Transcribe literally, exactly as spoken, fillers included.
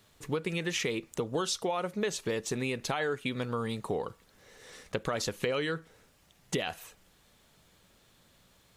whipping into shape the worst squad of misfits in the entire human Marine Corps. The price of failure? Death.